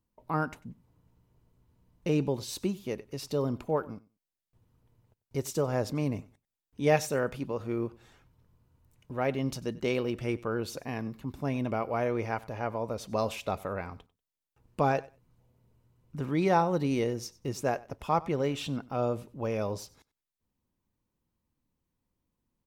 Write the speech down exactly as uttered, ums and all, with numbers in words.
aren't able to speak it is still important. It still has meaning. Yes, there are people who write into the daily papers and complain about why do we have to have all this Welsh stuff around. But the reality is, is that the population of Wales